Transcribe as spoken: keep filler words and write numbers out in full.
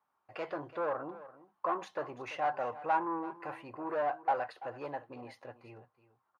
Aquest entorn consta dibuixat al plànol que figura a l'expedient administratiu.